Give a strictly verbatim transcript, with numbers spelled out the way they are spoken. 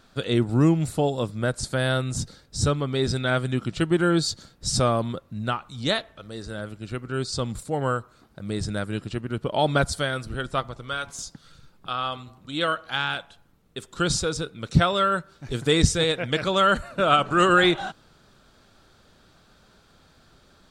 A room full of Mets fans, some Amazing Avenue contributors, some not yet Amazing Avenue contributors, some former Amazing Avenue contributors, but all Mets fans. We're here to talk about the Mets. Um, we are at, if Chris says it, McKellar. If they say it, Mikkeller uh, Brewery.